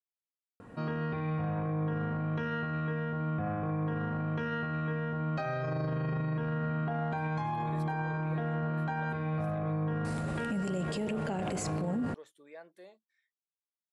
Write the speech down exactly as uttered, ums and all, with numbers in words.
ഇതിലേക്ക് ഒരു കാ ടീസ്പൂൺ estudiante